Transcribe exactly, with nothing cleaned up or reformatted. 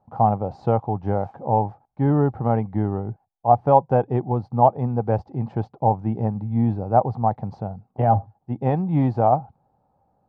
kind of a circle jerk of guru promoting guru. I felt that it was not in the best interest of the end user. That was my concern. Yeah. The end user